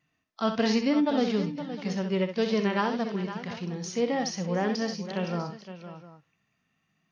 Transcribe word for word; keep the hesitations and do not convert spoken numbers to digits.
El president de la Junta, que és el director general de Política Financera, Assegurances i Tresor.